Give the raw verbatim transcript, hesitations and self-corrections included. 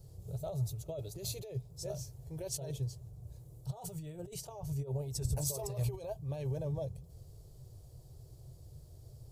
a thousand subscribers. Yes, you do. So, yes, congratulations. So half of you, at least half of you, I want you to subscribe to him. And some lucky winner may win a mug.